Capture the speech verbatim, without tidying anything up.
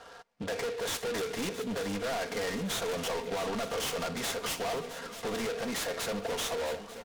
D'aquest estereotip deriva aquell segons el qual una persona bisexual podria tenir sexe amb qualsevol.